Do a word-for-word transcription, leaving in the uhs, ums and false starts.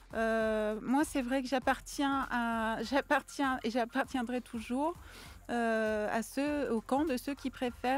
Euh, moi, c'est vrai que j'appartiens à, j'appartiens et j'appartiendrai toujours euh, à ceux, au camp de ceux qui préfèrent